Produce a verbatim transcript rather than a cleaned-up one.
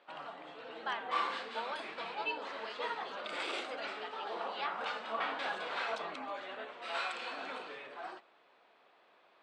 Participó en todos los Juegos Nacionales de su categoría.